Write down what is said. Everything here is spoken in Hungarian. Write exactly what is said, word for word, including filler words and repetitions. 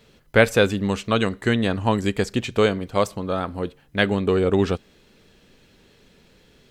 Persze ez így most nagyon könnyen hangzik, ez kicsit olyan, mintha azt mondanám, hogy ne gondolja rózsa.